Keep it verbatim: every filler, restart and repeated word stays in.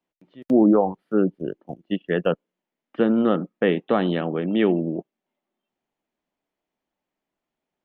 统计误用是指统计学的争论被断言为谬误。